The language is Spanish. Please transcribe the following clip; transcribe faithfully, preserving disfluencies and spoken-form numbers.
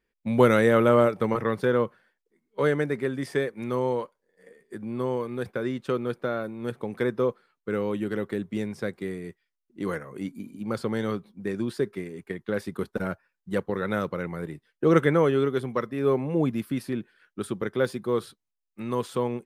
Bueno, ahí hablaba Tomás Roncero. Obviamente que él dice no, eh, no, no está dicho, no está, no es concreto, pero yo creo que él piensa que, y bueno, y, y- y más o menos deduce que, que el clásico está ya por ganado para el Madrid. Yo creo que no, yo creo que es un partido muy difícil. Los superclásicos no son